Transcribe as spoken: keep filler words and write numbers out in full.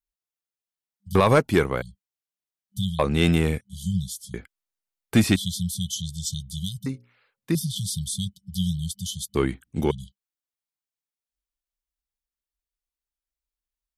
Глава первая. Волнение юности. тысяча семьсот шестьдесят девятый — тысяча семьсот девяносто шестой годы.